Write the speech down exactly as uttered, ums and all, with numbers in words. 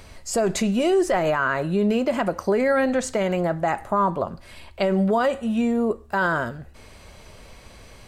So to use A I, you need to have a clear understanding of that problem and what you um,